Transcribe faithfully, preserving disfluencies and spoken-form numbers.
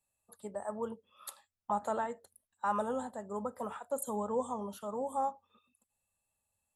كده اول ما طلعت، عملوا لها تجربة، كانوا حتى صوروها ونشروها.